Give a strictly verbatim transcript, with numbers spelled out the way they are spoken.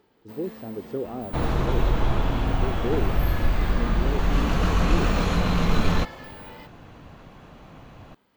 His voice sounded so odd. So weird.